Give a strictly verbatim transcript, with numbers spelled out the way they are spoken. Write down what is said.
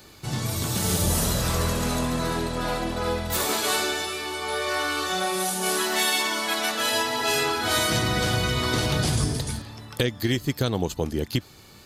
Εγκρίθηκαν ομοσπονδιακοί